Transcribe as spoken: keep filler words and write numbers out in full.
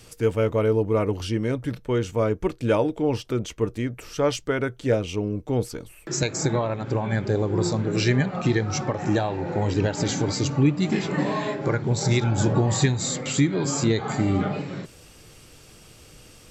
O P S D vai agora elaborar o regimento e depois vai partilhá-lo com os restantes partidos, à espera que haja um consenso. Segue-se agora, naturalmente, a elaboração do regimento, que iremos partilhá-lo com as diversas forças políticas, para conseguirmos o consenso possível, se é que